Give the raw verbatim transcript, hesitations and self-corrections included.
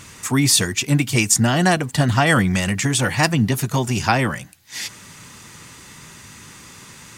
Research indicates nine out of ten hiring managers are having difficulty hiring.